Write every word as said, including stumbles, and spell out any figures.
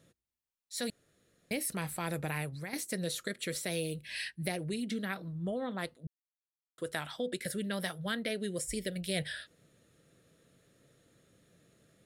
So miss my father, but I rest in the scripture saying that we do not mourn like without hope, because we know that one day we will see them again.